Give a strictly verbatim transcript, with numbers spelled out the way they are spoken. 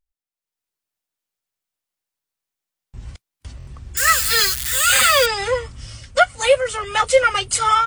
The flavors are melting on my tongue.